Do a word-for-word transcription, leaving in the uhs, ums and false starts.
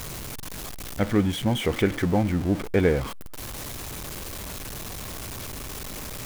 Applaudissements sur quelques bancs du groupe L R.